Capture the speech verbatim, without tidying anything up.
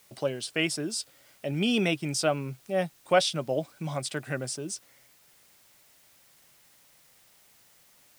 players' faces, and me making some, eh, questionable monster grimaces.